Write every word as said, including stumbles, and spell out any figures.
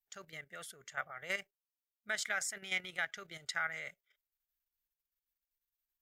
ထုတ်ပြန်ပြောဆိုထားပါတယ်။ မတ်လ ၁၂ ရက်နေ့ကထုတ်ပြန်ထားတဲ့